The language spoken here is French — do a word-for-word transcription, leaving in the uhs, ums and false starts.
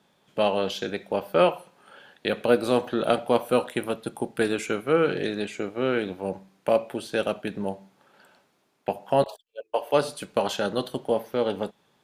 par chez les coiffeurs. Il y a par exemple un coiffeur qui va te couper les cheveux et les cheveux ils vont pas pousser rapidement. Par contre, parfois si tu pars chez un autre coiffeur, il va